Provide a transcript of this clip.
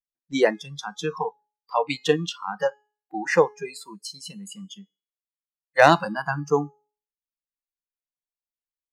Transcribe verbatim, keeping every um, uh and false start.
立案侦查之后逃避侦查的不受追诉期限的限制。然而本案当中